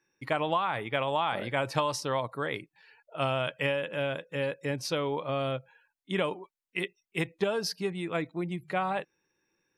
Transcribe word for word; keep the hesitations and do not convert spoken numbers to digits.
you got to lie. You got to lie. Right. You got to tell us they're all great. Uh, and, uh, and so, uh, you know, it, it does give you, like, when you've got